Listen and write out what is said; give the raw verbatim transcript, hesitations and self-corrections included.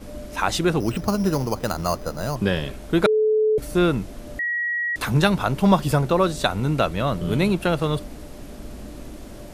사십에서 오십 퍼센트 정도밖에 안 나왔잖아요. 네. 그러니까 X는 당장 반토막 이상 떨어지지 않는다면 음. 은행 입장에서는